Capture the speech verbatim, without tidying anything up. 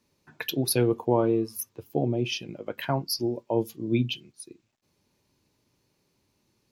The Act also requires the formation of a Council of Regency.